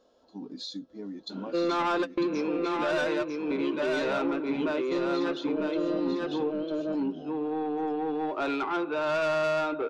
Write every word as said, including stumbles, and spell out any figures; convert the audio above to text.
Who is superior to much إن عليهم إلى يوم القيامة من يسوم سوء العذاب